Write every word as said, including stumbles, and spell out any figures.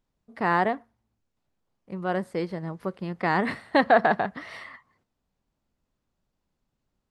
Cara, embora seja, né, um pouquinho cara.